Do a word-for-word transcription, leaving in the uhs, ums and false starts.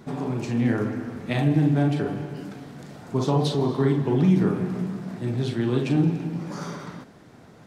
Engineer and an inventor, was also a great believer in his religion